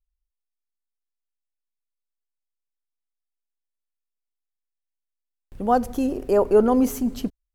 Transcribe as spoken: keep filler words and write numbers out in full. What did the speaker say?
De modo que eu, eu não me senti